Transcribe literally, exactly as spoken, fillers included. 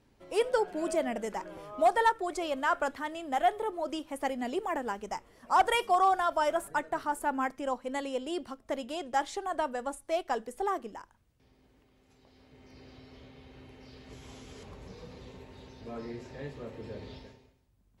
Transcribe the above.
ಇಂದು ಪೂಜೆ ನಡೆದಿದೆ. ಮೊದಲ ಪೂಜೆಯನ್ನ ಪ್ರಧಾನಿ ನರೇಂದ್ರ ಮೋದಿ ಹೆಸರಿನಲ್ಲಿ ಮಾಡಲಾಗಿದೆ. ಆದರೆ ಕೊರೋನಾ ವೈರಸ್ ಅಟ್ಟಹಾಸ ಮಾಡ್ತಿರೋ ಹಿನ್ನೆಲೆಯಲ್ಲಿ ಭಕ್ತರಿಗೆ ದರ್ಶನದ ವ್ಯವಸ್ಥೆ ಕಲ್ಪಿಸಲಾಗಿಲ್ಲ.